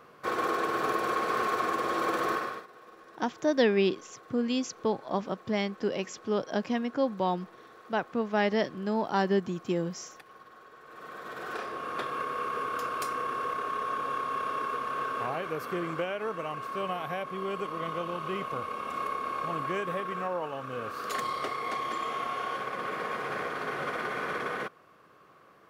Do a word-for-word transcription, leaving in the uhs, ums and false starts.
After the raids, police spoke of a plan to explode a chemical bomb but provided no other details. Alright, that's getting better, but I'm still not happy with it. We're going to go a little deeper. I want a good heavy knurl on this.